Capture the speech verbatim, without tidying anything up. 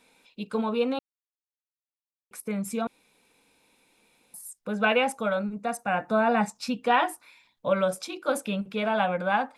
y como viene extensión, pues varias coronitas para todas las chicas o los chicos, quien quiera, la verdad.